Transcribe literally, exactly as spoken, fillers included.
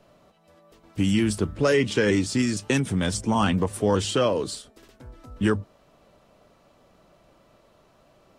He used to play Jay-Z's infamous line before shows. "You're